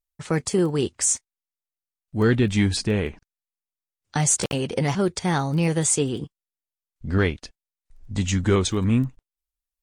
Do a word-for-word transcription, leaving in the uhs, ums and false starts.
For two weeks. Where did you stay? I stayed in a hotel near the sea. Great. Did you go swimming?